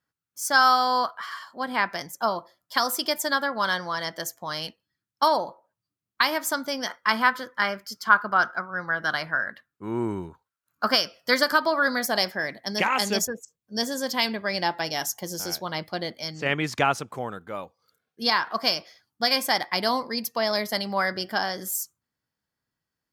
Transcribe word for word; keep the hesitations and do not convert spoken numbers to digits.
So what happens? Oh, Kelsey gets another one-on-one at this point. Oh, I have something that I have to, I have to talk about a rumor that I heard. Ooh. Okay. There's a couple rumors that I've heard, and this, and this is, this is a time to bring it up, I guess. Cause this All is right. when I put it in Sammy's gossip corner. Go. Yeah. Okay. Like I said, I don't read spoilers anymore because